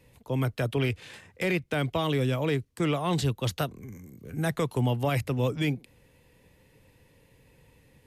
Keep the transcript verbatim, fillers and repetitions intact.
Kommentteja tuli erittäin paljon ja oli kyllä ansiokasta näkökulman vaihtelua hyvin